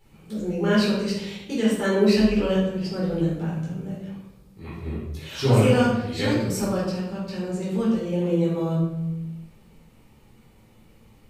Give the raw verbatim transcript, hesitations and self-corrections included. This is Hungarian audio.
az még más volt, és így aztán újságíró lettem, és nagyon nem bántam meg. Uh-huh. Azért a sajtószabadság kapcsán azért volt egy élményem a